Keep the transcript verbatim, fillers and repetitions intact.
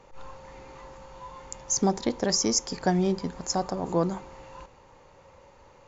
смотреть российские комедии двадцатого года